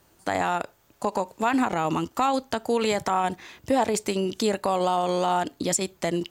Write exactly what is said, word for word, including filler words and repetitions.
ja koko Vanhan Rauman kautta kuljetaan, Pyhäristin kirkolla ollaan ja sitten